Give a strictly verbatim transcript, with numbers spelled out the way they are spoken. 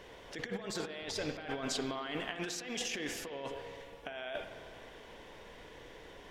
The good ones are theirs and the bad ones are mine, and the same is true for uh,